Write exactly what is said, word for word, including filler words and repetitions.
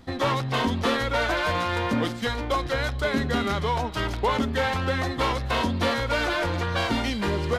Tengo tu querer, hoy siento que te he ganado, porque tengo tu querer y mi